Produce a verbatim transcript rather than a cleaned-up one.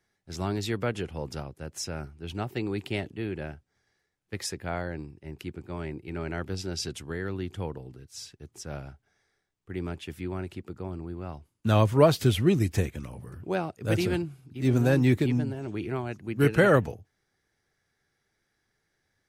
as long as your budget holds out, that's uh, there's nothing we can't do to fix the car and, and keep it going. You know, in our business, it's rarely totaled. It's it's uh, pretty much if you want to keep it going, we will. Now, if rust has really taken over, well, but even, a, even even then you can even then we you know we repairable.